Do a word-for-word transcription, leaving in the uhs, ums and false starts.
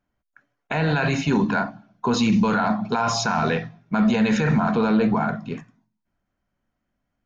Ella rifiuta, così Borat la assale, ma viene fermato dalle guardie.